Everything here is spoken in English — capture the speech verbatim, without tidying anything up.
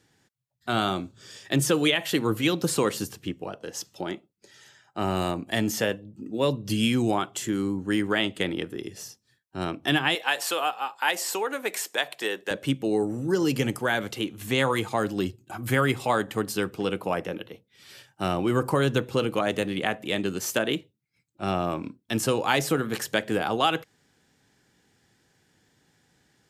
Um, and so we actually revealed the sources to people at this point, um, and said, well, do you want to re-rank any of these? Um, and I, I so I, I sort of expected that people were really going to gravitate very hardly, very hard towards their political identity. Uh, we recorded their political identity at the end of the study. Um, and so I sort of expected that a lot of